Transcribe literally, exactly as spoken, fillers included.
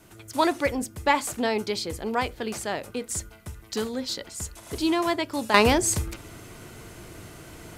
It's one of Britain's best known dishes, and rightfully so. It's delicious. But do you know why they're called bangers?